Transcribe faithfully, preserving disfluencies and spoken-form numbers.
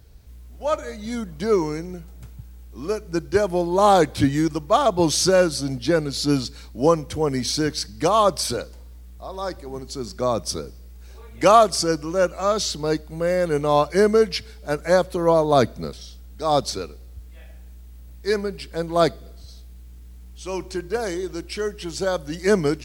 What are you doing? Let the devil lie to you. The Bible says in Genesis one twenty-six, God said. I like it when it says God said. God said, let us make man in our image and after our likeness. God said it. Image and likeness. So today the churches have the image